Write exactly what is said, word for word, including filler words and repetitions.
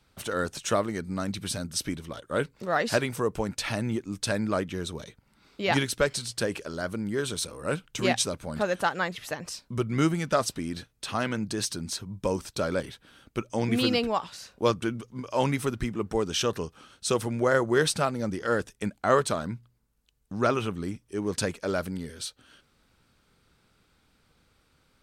to Earth, travelling at ninety percent the speed of light, right? Right. Heading for a point ten, ten light years away. Yeah. You'd expect it to take eleven years or so, right? To yeah, reach that point. Because it's at ninety percent. But moving at that speed, time and distance both dilate. But only Meaning for the, what? Well, only for the people aboard the shuttle. So from where we're standing on the Earth, in our time, relatively, it will take eleven years.